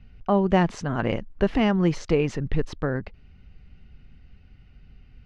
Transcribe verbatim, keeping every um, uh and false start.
Oh, that's not it. The family stays in Pittsburgh.